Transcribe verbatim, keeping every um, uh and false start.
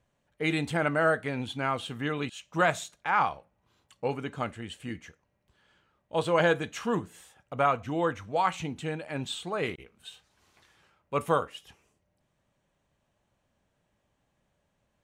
Eight in ten Americans now severely stressed out over the country's future. Also ahead, the truth about George Washington and slaves. But first,